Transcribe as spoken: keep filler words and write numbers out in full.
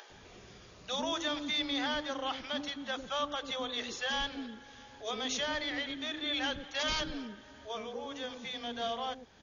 دروجا في مهاد الرحمة الدفاقة والإحسان ومشارع البر الهتان وعروجا في مدارات